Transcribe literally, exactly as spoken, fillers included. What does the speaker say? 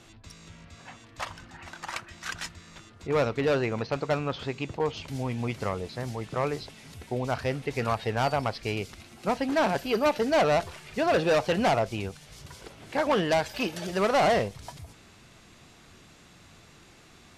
Y bueno, que ya os digo, me están tocando unos equipos muy, muy troles, ¿eh? Muy troles, con una gente que no hace nada más que... No hacen nada, tío, no hacen nada. Yo no les veo hacer nada, tío. Cago en las... De verdad, ¿eh?